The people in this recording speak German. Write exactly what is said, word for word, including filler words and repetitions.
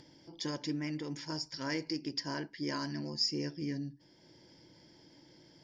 Das Hauptsortiment umfasst drei Digital-Piano-Serien.